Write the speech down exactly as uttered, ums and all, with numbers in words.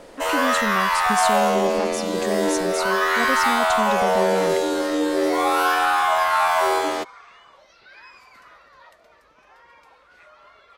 After these remarks concerning the effects of the dream sensor, let us now turn to the blue light.